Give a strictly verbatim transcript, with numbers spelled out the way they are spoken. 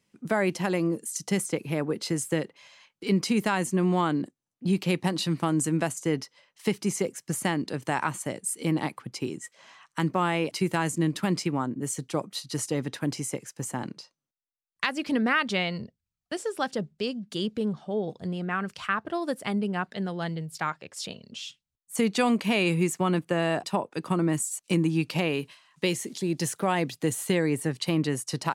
very telling statistic here, which is that in two thousand one, U K pension funds invested fifty-six percent of their assets in equities. And by two thousand twenty-one, this had dropped to just over twenty-six percent. As you can imagine, this has left a big gaping hole in the amount of capital that's ending up in the London Stock Exchange. So John Kay, who's one of the top economists in the U K, basically described this series of changes to tax